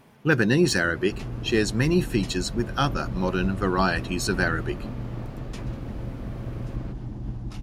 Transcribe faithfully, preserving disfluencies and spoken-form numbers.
Lebanese Arabic shares many features with other modern varieties of Arabic.